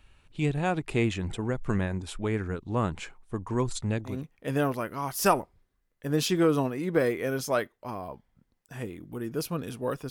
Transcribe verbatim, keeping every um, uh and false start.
He had had occasion to reprimand this waiter at lunch for gross negligence. And then I was like, oh, sell them. And then she goes on eBay, and it's like, uh, hey, Woody, this one is worth